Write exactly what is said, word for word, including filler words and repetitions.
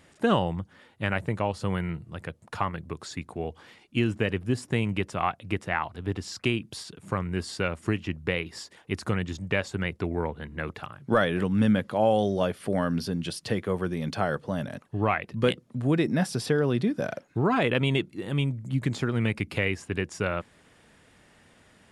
film, and I think also in like a comic book sequel, is that if this thing gets uh, gets out, if it escapes from this uh, frigid base, it's going to just decimate the world in no time. Right. It'll mimic all life forms and just take over the entire planet. Right. But it, would it necessarily do that? Right. I mean, it, I mean, you can certainly make a case that it's a